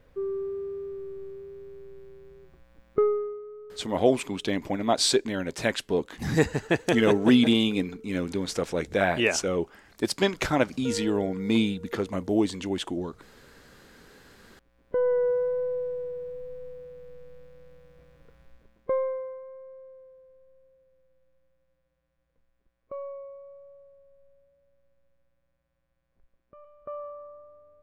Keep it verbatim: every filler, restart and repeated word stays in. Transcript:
So from a homeschool standpoint, I'm not sitting there in a textbook, you know, reading and, you know, doing stuff like that. Yeah. So it's been kind of easier on me because my boys enjoy schoolwork.